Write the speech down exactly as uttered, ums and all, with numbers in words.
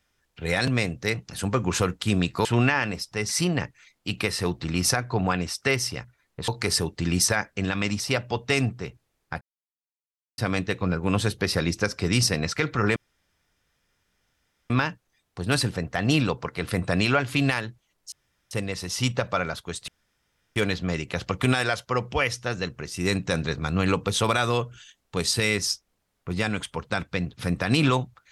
Realmente es un precursor químico, es una anestesina y que se utiliza como anestesia. Eso que se utiliza en la medicina potente. Aquí, precisamente con algunos especialistas que dicen, es que el problema pues no es el fentanilo, porque el fentanilo al final se necesita para las cuestiones médicas, porque una de las propuestas del presidente Andrés Manuel López Obrador pues es pues ya no exportar fentanilo,